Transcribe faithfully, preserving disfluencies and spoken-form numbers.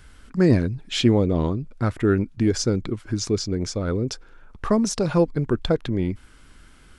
Man, she went on, after the assent of his listening silence, promised to help and protect me.